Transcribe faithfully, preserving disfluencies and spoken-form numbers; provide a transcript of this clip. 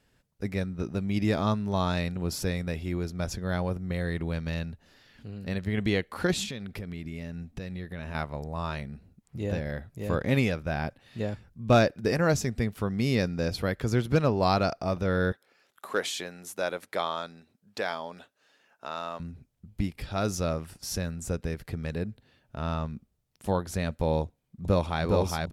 again, the, the media online was saying that he was messing around with married women. Mm. And if you're going to be a Christian comedian, then you're going to have a line yeah. there yeah. for any of that. Yeah. But the interesting thing for me in this, right, because there's been a lot of other Christians that have gone down um, because of sins that they've committed. Um, for example, Bill Hybels. Bill Hybels.